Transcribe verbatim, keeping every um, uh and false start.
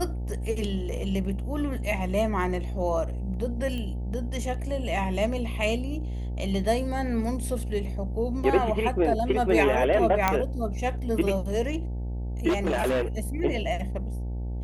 ضد ال- اللي بتقوله الإعلام عن الحوار، ضد ال... ضد شكل الإعلام الحالي اللي دايما منصف يا للحكومة، بنتي سيبك وحتى من لما سيبك من الاعلام بيعرضها بس. بيعرضها بشكل سيبك ظاهري. سيبك من يعني الاعلام. اسمعني انت للآخر بس.